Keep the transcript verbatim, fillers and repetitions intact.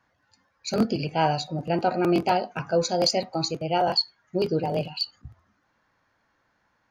Son utilizadas como planta ornamental a causa de ser consideradas muy duraderas.